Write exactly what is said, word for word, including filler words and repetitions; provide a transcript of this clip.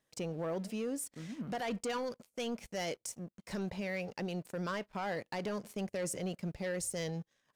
worldviews, mm-hmm. but I don't think that comparing, I mean, for my part, I don't think there's any comparison